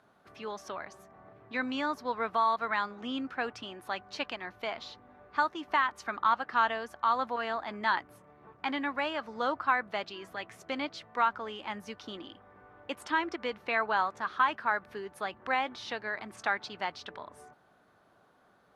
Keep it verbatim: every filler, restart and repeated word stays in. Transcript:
fuel source. Your meals will revolve around lean proteins like chicken or fish, healthy fats from avocados, olive oil, and nuts, and an array of low-carb veggies like spinach, broccoli, and zucchini. It's time to bid farewell to high-carb foods like bread, sugar, and starchy vegetables.